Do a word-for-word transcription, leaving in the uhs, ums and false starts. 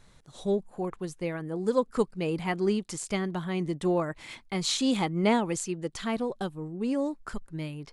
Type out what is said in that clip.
The whole court was there, and the little cookmaid had leave to stand behind the door, as she had now received the title of a real cookmaid.